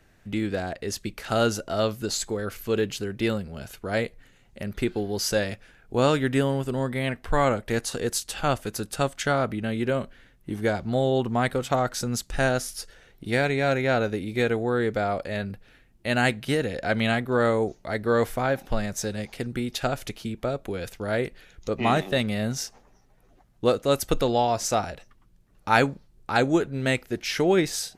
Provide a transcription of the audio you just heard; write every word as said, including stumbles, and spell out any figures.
do that is because of the square footage they're dealing with, right? And people will say, well, you're dealing with an organic product. It's it's tough. It's a tough job. You know, you don't, you've got mold, mycotoxins, pests, yada, yada, yada, that you got to worry about. And and I get it. I mean, I grow I grow five plants, and it can be tough to keep up with, right? But my mm. thing is, let, let's put the law aside. I I wouldn't make the choice